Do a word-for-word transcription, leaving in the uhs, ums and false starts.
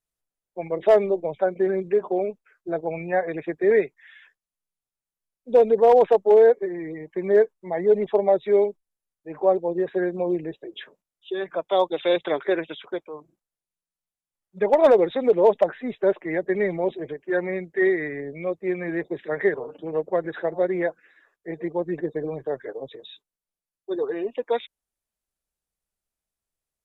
conversando constantemente con la comunidad L G T B, donde vamos a poder eh, tener mayor información de cuál podría ser el móvil de este hecho. ¿Se ha descartado que sea extranjero este sujeto? De acuerdo a la versión de los dos taxistas que ya tenemos, efectivamente eh, no tiene dejo extranjero, lo cual descartaría esta hipótesis que sería un extranjero. Así es. Bueno, en este caso